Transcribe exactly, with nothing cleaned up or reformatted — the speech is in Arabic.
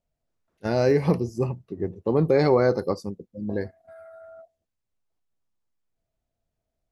ايوه بالظبط كده. طب انت ايه هواياتك اصلا؟ انت بتعمل ايه؟